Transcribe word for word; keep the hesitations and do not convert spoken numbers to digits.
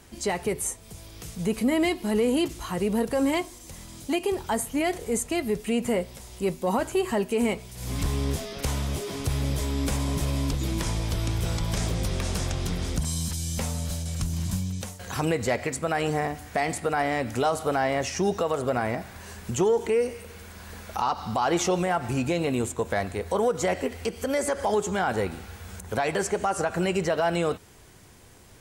Jackets दिखने में भले ही भारी भरकम है, लेकिन असलियत इसके विपरीत है। ये बहुत ही हल्के हैं। हमने जैकेट्स बनाई हैं, पैंट्स बनाए हैं, ग्लव्स बनाए हैं, शू कवर्स बनाए हैं, जो कि आप बारिशों में आप भीगेंगे नहीं उसको पहन के। और वो जैकेट इतने से पाउच में आ जाएगी, राइडर्स के पास रखने की जगह नहीं होती।